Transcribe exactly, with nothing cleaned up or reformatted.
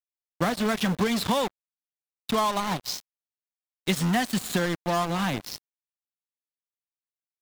Resurrection brings hope to our lives. It's necessary for our lives.